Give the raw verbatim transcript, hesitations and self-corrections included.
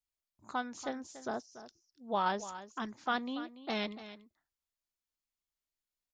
consensus was unfunny and